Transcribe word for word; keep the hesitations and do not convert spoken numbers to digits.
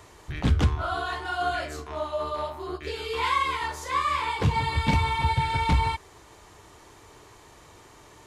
Boa noite, povo, que eu cheguei.